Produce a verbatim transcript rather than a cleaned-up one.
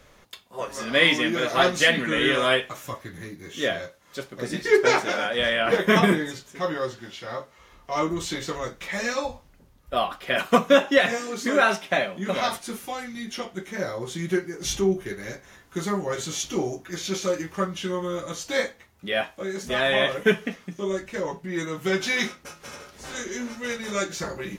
Oh, this is amazing. Oh, yeah, but it's like generally, you're like, I fucking hate this yeah, shit. Just because it's expensive. That. Yeah, yeah. yeah caviar is a good shout. I would also say something like kale. Oh, kale. yeah. Who like, has kale? You Come have on. to finely chop the kale so you don't get the stalk in it, because otherwise the stalk, it's just like you're crunching on a, a stick. Yeah. Like, it's not yeah, hard. Yeah. But like kale, being a veggie, so who really likes that when you